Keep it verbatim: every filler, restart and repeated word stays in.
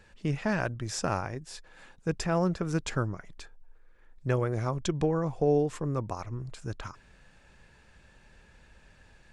He had, besides, the talent of the termite, knowing how to bore a hole from the bottom to the top.